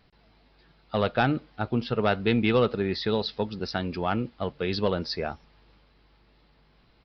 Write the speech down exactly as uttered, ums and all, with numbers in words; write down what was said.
Alacant ha conservat ben viva la tradició dels focs de Sant Joan al País Valencià.